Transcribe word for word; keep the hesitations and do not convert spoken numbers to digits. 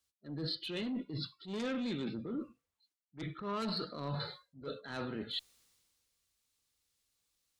and this trend is clearly visible because of the average.